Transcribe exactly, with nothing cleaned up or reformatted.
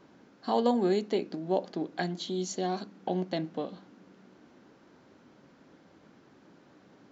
how long will it take to walk to Ang Chee Sia Ong Temple